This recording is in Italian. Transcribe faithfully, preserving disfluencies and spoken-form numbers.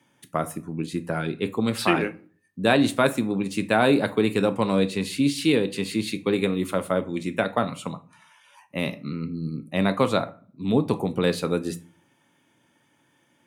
spazi pubblicitari. E come fai? Sì. Dai gli spazi pubblicitari a quelli che dopo non recensisci e recensisci quelli che non gli fai fare pubblicità. Qua insomma è, è una cosa molto complessa da gestire.